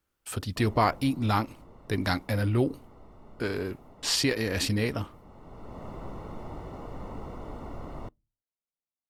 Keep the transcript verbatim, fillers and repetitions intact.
Fordi det er jo bare en lang, dengang analog, øh, serie af signaler.